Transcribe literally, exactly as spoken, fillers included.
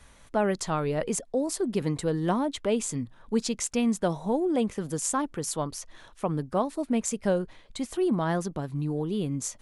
Barataria is also given to a large basin which extends the whole length of the cypress swamps from the Gulf of Mexico to three miles above New Orleans.